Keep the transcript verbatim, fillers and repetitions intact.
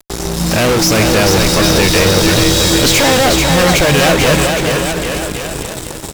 That looks like that will fuck their day over. Let's try it out. I haven't tried it out yet.